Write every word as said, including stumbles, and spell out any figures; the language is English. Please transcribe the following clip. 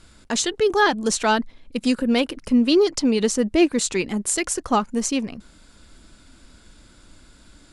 I should be glad, Lestrade, if you could make it convenient to meet us at Baker Street at six o'clock this evening.